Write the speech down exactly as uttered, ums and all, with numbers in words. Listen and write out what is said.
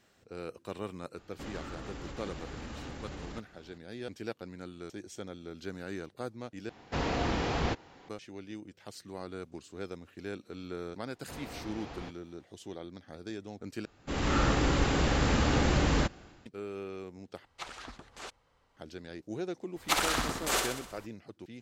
قررنا الترفيع في عدد الطلبة اللي يقدموا منحة جامعية انطلاقا من السنة الجامعية القادمة إلى باش يوليوا يتحصلوا على بورس، وهذا من خلال معناها تخفيف شروط الحصول على المنحة هذه. دونك انطلاق متاح الجامعية، وهذا كله في مسار كامل قاعدين نحطوا فيه